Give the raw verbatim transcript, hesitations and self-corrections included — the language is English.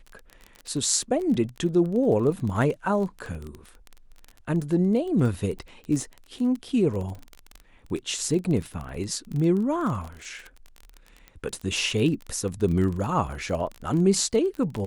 suspended to the wall of my alcove, and the name of it is Kinkiro, which signifies mirage. But the shapes of the mirage are unmistakable.